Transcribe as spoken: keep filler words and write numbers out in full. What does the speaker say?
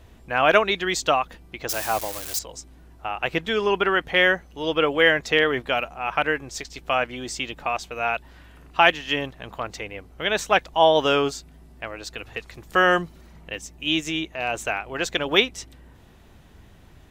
Now I don't need to restock because I have all my missiles. Uh, I could do a little bit of repair, a little bit of wear and tear. We've got one hundred sixty-five U E C to cost for that. Hydrogen and Quantanium. We're going to select all those and we're just going to hit confirm. And it's easy as that. We're just going to wait.